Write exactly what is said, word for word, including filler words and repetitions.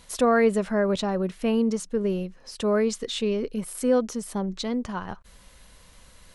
stories of her which I would fain disbelieve, stories that she is sealed to some Gentile.